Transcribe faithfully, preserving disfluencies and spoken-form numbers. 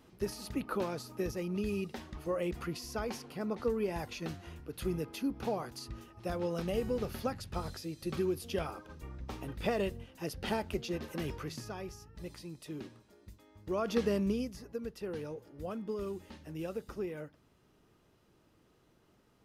This is because there's a need for a precise chemical reaction between the two parts that will enable the Flexpoxy to do its job. And Pettit has packaged it in a precise mixing tube. Roger then kneads the material, one blue and the other clear,